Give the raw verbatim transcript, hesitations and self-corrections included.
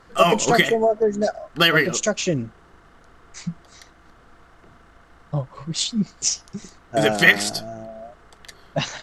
The oh, construction okay. workers know. There we go. Construction. Oh, shit. Is it fixed? Uh,